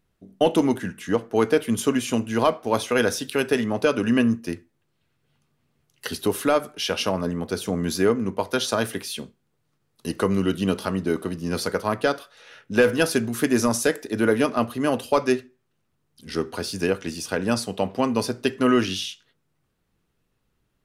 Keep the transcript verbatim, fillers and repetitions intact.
ou entomoculture pourrait être une solution durable pour assurer la sécurité alimentaire de l'humanité? Christophe Lave, chercheur en alimentation au Muséum, nous partage sa réflexion. Et comme nous le dit notre ami de Covid mille neuf cent quatre-vingt-quatre, l'avenir c'est de bouffer des insectes et de la viande imprimée en trois D. Je précise d'ailleurs que les Israéliens sont en pointe dans cette technologie.